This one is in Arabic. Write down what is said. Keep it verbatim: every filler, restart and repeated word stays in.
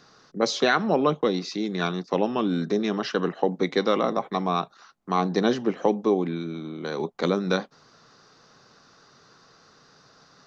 بس يا عم والله كويسين يعني، طالما الدنيا ماشية بالحب كده، لا ده احنا ما ما عندناش بالحب وال... والكلام ده.